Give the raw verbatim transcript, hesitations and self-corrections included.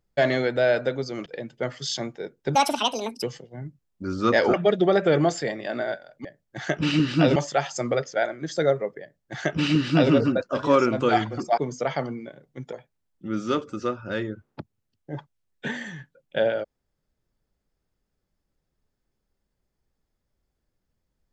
يعني ده ده جزء من انت بتعمل فلوس عشان ت- تبدا تشوف الحاجات اللي الناس تشوفها، فاهم؟ يعني بالظبط. ولا برضه بلد غير مصر يعني انا يعني مصر احسن بلد في العالم، نفسي اجرب يعني عايز اجرب بلد تانية، بس اقارن انا طيب. بحكم الصراحه من وانت واحد. بالظبط صح ايوه. آه،